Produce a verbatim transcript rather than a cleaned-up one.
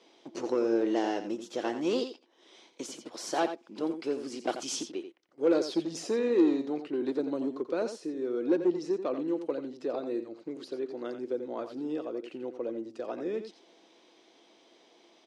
pour euh, la Méditerranée, et c'est pour ça donc, que vous y participez. Voilà, ce lycée, et donc l'événement Yokopa, c'est euh, labellisé par l'Union pour la Méditerranée. Donc nous, vous savez qu'on a un événement à venir avec l'Union pour la Méditerranée.